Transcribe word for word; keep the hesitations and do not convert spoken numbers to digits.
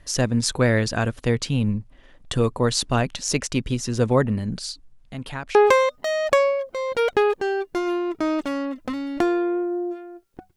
seven squares out of thirteen, took or spiked sixty pieces of ordnance, and captured